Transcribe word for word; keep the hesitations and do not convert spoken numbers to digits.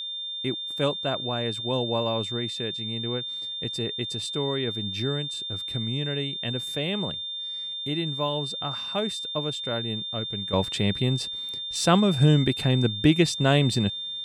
it felt that way as well while I was researching into it. It's a it's a story of endurance, of community, and of family. It involves a host of Australian Open golf champions, some of whom became the biggest names in